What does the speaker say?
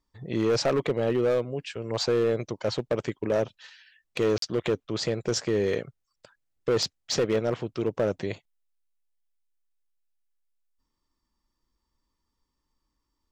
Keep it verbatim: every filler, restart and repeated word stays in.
y es algo que me ha ayudado mucho. No sé, en tu caso particular, qué es lo que tú sientes que pues se viene al futuro para ti.